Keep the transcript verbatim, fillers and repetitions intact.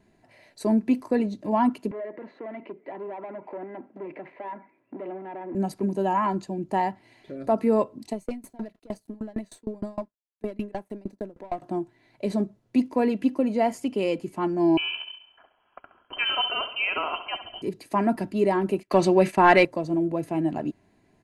Son piccoli o anche tipo delle persone che arrivavano con del caffè, della una ara una spremuta d'arancia, un tè, Certo. proprio cioè senza aver chiesto nulla a nessuno, per ringraziamento te lo portano. E son piccoli, piccoli gesti che ti fanno ti ti fanno capire anche che cosa vuoi fare e cosa non vuoi fare nella vita.